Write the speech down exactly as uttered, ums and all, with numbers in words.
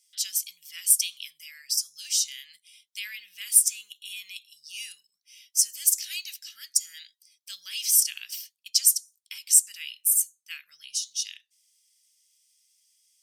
just investing in their solution, they're investing in you. So this kind of content, the life stuff, it just expedites that relationship.